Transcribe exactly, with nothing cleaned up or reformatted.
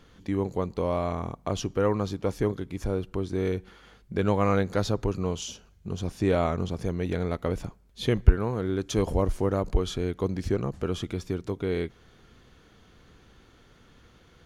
en cuanto a, a superar una situación que quizá después de, de no ganar en casa pues nos, nos hacía nos hacía mella en la cabeza. Siempre, ¿no? El hecho de jugar fuera pues eh, condiciona, pero sí que es cierto que